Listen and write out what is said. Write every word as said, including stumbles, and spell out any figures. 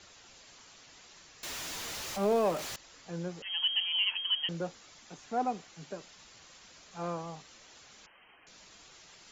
اه الناس ده، بس فعلا انت اه